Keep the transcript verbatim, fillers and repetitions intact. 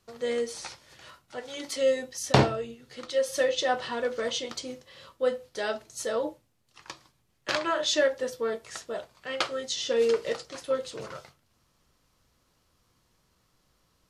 this on YouTube, so you can just search up how to brush your teeth with Dove soap. I'm not sure if this works, but I'm going to show you if this works or not.